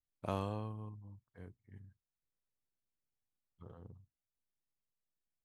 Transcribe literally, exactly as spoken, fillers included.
Oh, oke oke. Heeh.